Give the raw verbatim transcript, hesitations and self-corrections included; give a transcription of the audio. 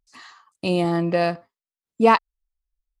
And, uh, yeah